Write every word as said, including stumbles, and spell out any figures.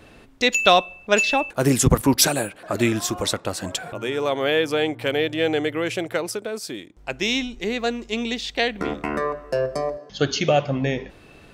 Tip Top Workshop, Adil Super Fruit Seller, Adil Super Satta Center, Adil Amazing Canadian Immigration Consultancy, Adil A one English Academy. So अच्छी बात हमने